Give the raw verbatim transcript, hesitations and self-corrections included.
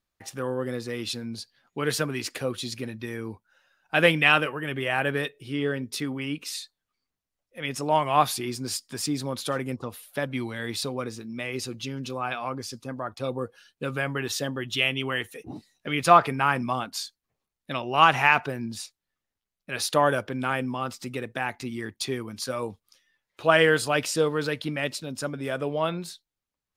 to their organizations? What are some of these coaches going to do? I think now that we're going to be out of it here in two weeks, I mean, it's a long off season. This, the season won't start again until February. So what is it? May. So June, July, August, September, October, November, December, January. I mean, you're talking nine months and a lot happens in a startup in nine months to get it back to year two. And so players like Silvers, like you mentioned, and some of the other ones,